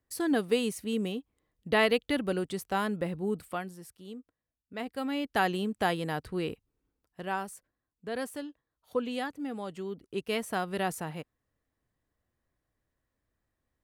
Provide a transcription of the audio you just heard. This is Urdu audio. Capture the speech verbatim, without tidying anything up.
سو نوے عیسوی میں ڈائریکٹر بلوچستان بہبود فنڈز اسکیم، محکمہ تعلیم تعینات ہوئے راس دراصل خلیات میں موجود ایک ایسا وراثہ ہے